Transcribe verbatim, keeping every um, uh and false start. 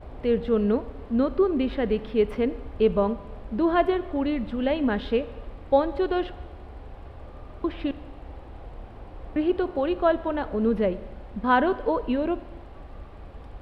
এর জন্য নতুন দিশা দেখিয়েছেন এবং দু হাজার কুড়ির জুলাই মাসে পঞ্চদশ গৃহীত পরিকল্পনা অনুযায়ী ভারত ও ইউরোপ